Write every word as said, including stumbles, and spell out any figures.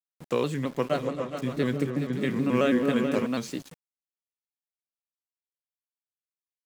todo, sino por la simplemente cumplir un horario, calentar una silla.